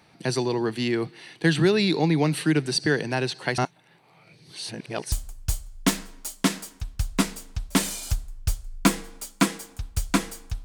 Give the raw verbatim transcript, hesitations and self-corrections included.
as a little review, there's really only one fruit of the Spirit, and that is Christ. Not anything else.